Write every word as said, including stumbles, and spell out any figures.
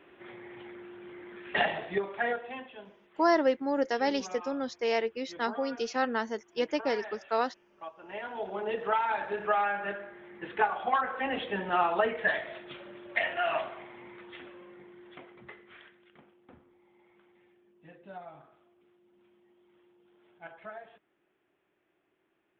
Koer võib murda väliste tunnuste järgi üsna hundi sarnaselt ja tegelikult ka vastu.